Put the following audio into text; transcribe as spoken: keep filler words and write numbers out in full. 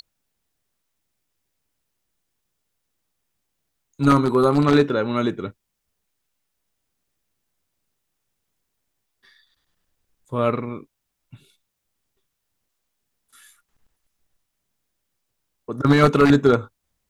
No, amigo, dame una letra, dame una letra. Far, dame otra letra.